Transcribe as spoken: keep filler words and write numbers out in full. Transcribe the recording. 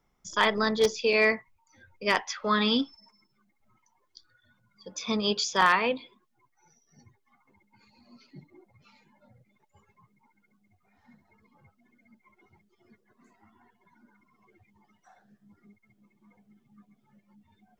Side lunges here, we got twenty, so ten each side.